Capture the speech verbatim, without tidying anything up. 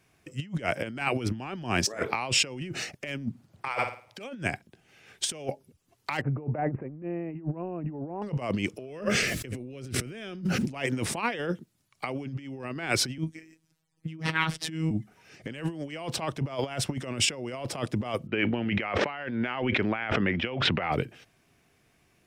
you got, and that was my mindset. Right. I'll show you. And I've done that. So I could go back and say, man, you're wrong. You were wrong about me. Or if it wasn't for them lighting the fire, I wouldn't be where I'm at. So you you have to, and everyone, we all talked about last week on the show, we all talked about the, when we got fired, and now we can laugh and make jokes about it.